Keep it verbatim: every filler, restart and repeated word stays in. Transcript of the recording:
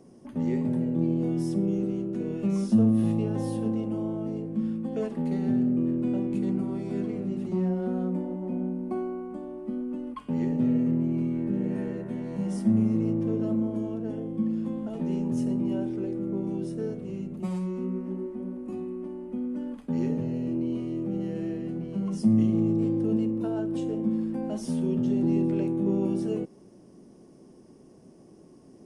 Vieni Spirito e soffia su di noi, perché anche noi riviviamo. Vieni, vieni Spirito d'amore, ad insegnar le cose di Dio. Vieni, vieni Spirito di pace, a suggerir le cose